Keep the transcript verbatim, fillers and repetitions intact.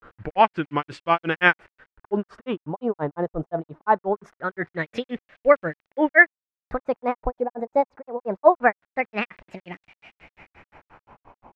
Boston minus five and a half. Golden State money line minus one seventy-five. Golden State under two nineteen. Horford over twenty-six and a half points, rebounds, and assists. Grant Williams over thirteen and a half points and rebounds.